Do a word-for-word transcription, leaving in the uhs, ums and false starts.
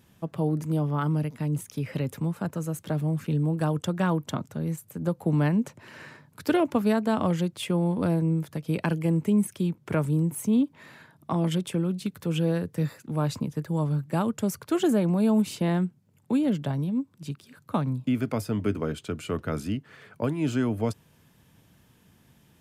południowoamerykańskich rytmów, a to za sprawą filmu Gaucho Gaucho. To jest dokument, który opowiada o życiu w takiej argentyńskiej prowincji, o życiu ludzi, którzy tych właśnie tytułowych gauchos, którzy zajmują się ujeżdżaniem dzikich koni. I wypasem bydła jeszcze przy okazji. Oni żyją własnym